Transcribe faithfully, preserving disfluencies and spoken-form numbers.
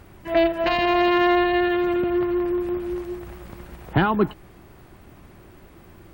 Hal McKay.